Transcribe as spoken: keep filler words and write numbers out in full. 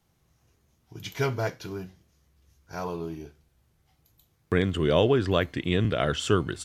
Would you come back to him? Hallelujah. Friends, we always like to end our service